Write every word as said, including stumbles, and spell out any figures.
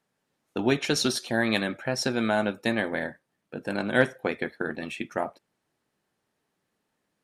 The waitress was carrying an impressive amount of dinnerware, but then an earthquake occurred and she dropped it.